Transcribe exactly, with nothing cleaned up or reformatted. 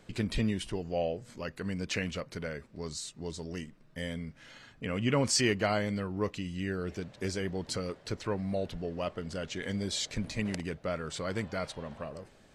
he continues to evolve. Like, I mean, the changeup today was was elite. And, you know, you don't see a guy in their rookie year that is able to, to throw multiple weapons at you and this continue to get better. So I think that's what I'm proud of.